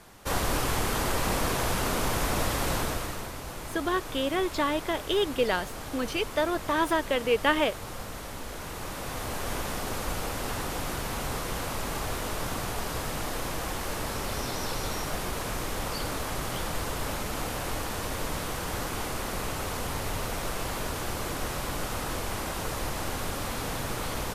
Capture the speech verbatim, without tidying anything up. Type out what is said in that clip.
सुबह केरल चाय का एक गिलास मुझे तरोताजा कर देता है।